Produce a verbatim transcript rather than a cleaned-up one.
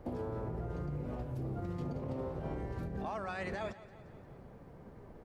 All righty, that was...